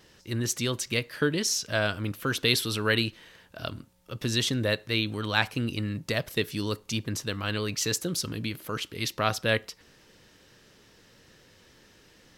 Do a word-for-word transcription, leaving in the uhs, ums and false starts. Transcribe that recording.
in this deal to get Curtis. Uh, I mean, first base was already um, a position that they were lacking in depth if you look deep into their minor league system, so maybe a first base prospect.